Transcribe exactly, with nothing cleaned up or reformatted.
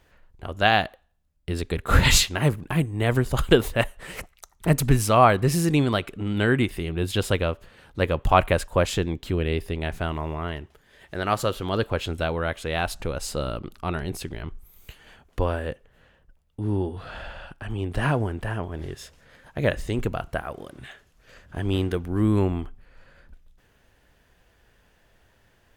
Now that is a good question. I've I never thought of that. That's bizarre. This isn't even like nerdy themed. It's just like a like a podcast question Q and A thing I found online. And then I also have some other questions that were actually asked to us um, on our Instagram. But, ooh, I mean, that one, that one is, I got to think about that one. I mean, The Room.